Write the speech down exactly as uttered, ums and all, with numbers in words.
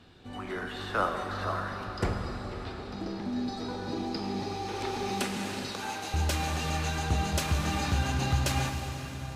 We're so sorry.